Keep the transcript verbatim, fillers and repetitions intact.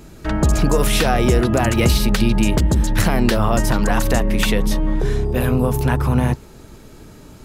گفت شاعر برگشتی دیدی خنده هاتم رفته پیشت. بهم گفت نکنه